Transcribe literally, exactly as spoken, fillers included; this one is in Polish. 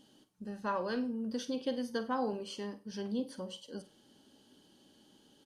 Bywałem, gdyż niekiedy zdawało mi się, że nicość